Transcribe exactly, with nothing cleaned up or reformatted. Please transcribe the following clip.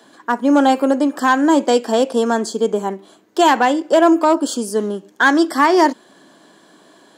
আপনি মনে হয় কোনোদিন খান নাই, তাই খায়ে খেয়ে মানসিরে দেখান। কে ভাই এরম কও কিসির জন্য? আমি খাই আর